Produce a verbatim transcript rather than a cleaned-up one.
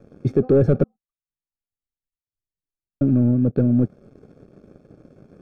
viste toda esa tra- no, no tengo mucho.